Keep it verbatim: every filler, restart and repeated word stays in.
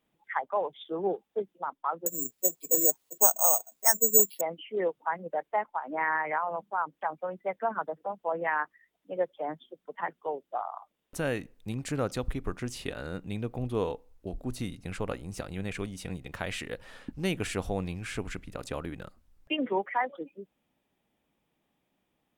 采购食物，最起码保证你这几个月不会饿，让这些钱去还你的贷款呀，然后的话享受一些更好的生活呀，那个钱是不太够的。在您知道 JobKeeper 之前，您的工作我估计已经受到影响，因为那时候疫情已经开始，那个时候您是不是比较焦虑呢？病毒开始之